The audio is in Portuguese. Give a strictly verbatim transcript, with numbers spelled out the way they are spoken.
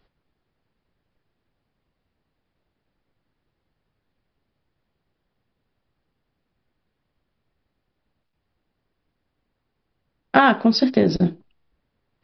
Ah, com certeza.